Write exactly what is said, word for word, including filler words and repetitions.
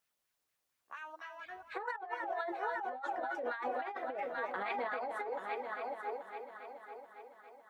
Hello everyone, welcome to my web. I'm Allison. I'm Allison.